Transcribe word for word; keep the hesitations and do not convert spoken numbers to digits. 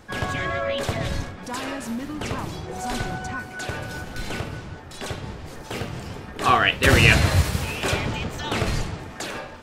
Regeneration. Dire's middle tower is under attack. Alright, there we go.